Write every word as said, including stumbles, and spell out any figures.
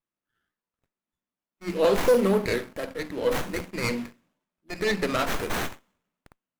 He also noted that it was nicknamed "Little Damascus".